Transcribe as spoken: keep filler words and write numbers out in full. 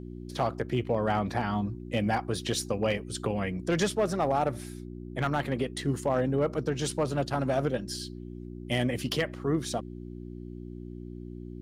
talk to people around town, and that was just the way it was going. There just wasn't a lot of, and I'm not going to get too far into it, but there just wasn't a ton of evidence. And if you can't prove something,